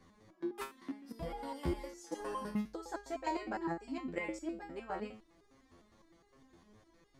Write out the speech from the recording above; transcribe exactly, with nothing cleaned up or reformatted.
तो सबसे पहले बनाते हैं ब्रेड से बनने वाले